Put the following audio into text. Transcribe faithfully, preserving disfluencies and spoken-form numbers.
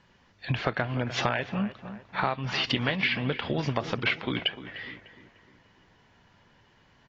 In vergangenen Zeiten haben sich die Menschen mit Rosenwasser besprüht.